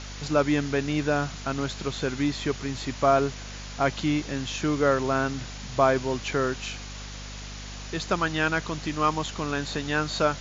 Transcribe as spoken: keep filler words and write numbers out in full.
la bienvenida a nuestro servicio principal aquí en Sugar Land Bible Church. Esta mañana continuamos con la enseñanza